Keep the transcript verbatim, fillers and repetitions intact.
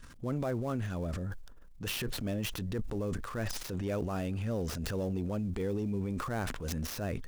One by one, however, the ships managed to dip below the crests of the outlying hills until only one barely moving craft was in sight.